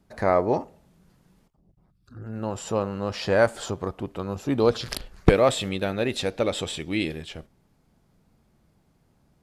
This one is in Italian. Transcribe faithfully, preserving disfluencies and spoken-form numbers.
cavo, non sono uno chef, soprattutto non sui dolci, però se mi dà una ricetta la so seguire, cioè.